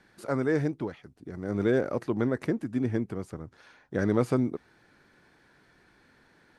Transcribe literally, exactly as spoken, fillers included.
بس انا ليا هنت واحد، يعني انا ليا اطلب منك هنت، اديني هنت مثلا. يعني مثلا